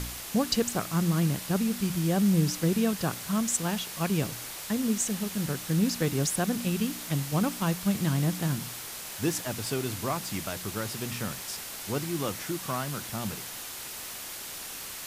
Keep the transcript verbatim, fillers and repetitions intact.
More tips are online at w b b m news radio dot com slash audio. I'm Lisa Hilkenberg for News Radio seven eighty and one oh five point nine F M. This episode is brought to you by Progressive Insurance. Whether you love true crime or comedy,